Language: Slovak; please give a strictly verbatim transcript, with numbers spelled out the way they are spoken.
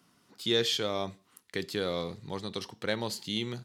tiež keď možno trošku premostím